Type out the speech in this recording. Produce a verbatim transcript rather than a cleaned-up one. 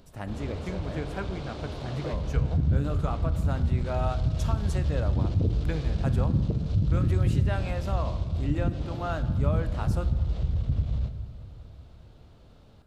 단지가 있어요. 지금 제가 살고 있는 아파트 단지가 어. 있죠. 그래서 그 아파트 단지가 천 세대라고 네네. 하죠. 그럼 지금 시장에서 일 년 동안 열다섯